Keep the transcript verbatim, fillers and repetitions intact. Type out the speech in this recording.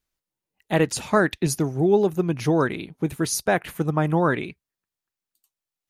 At its heart is the rule of the majority with respect for the minority.